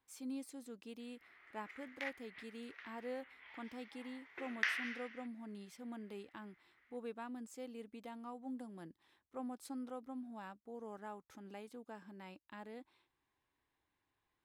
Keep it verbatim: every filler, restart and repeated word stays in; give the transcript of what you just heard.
सिने सुजुगिरि, राफोद रायथाइगिरि आरो खन्थाइगिरि प्रम'द चन्द्र ब्रह्मनि सोमोन्दै आं बबेबा मोनसे लिरबिदांआव बुंदोंमोन प्रम'द चन्द्र ब्रह्मआ बर' राव थुनलाइ जौगाहोनाय आरो